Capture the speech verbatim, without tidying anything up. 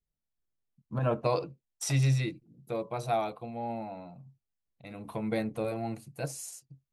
Bueno, todo, sí, sí, sí, todo pasaba como en un convento de monjitas.